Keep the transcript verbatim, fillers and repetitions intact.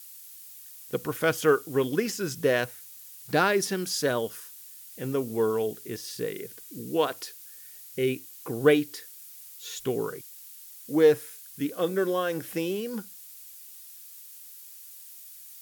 The professor releases death, dies himself, and the world is saved. What a great story. With the underlying theme